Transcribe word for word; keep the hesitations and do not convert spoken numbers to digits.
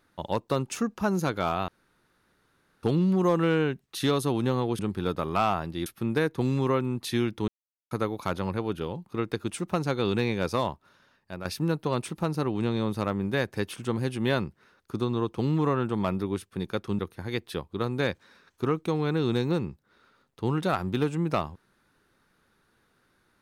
어떤 출판사가 동물원을 지어서 운영하고 좀 빌려달라 이제 싶은데 동물원 지을 돈이 하다고 가정을 해보죠. 그럴 때 그 출판사가 은행에 가서 야, 나 십 년 동안 출판사를 운영해온 사람인데 대출 좀 해주면 그 돈으로 동물원을 좀 만들고 싶으니까 돈 이렇게 하겠죠. 그런데 그럴 경우에는 은행은 돈을 잘 안 빌려줍니다.